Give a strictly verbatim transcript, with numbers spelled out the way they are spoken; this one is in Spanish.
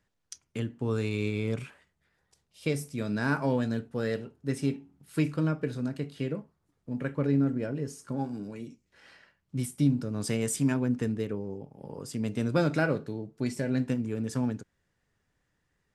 el poder gestionar o en el poder decir, fui con la persona que quiero, un recuerdo inolvidable es como muy distinto, no sé si me hago entender o, o si me entiendes. Bueno, claro, tú pudiste haberlo entendido en ese momento.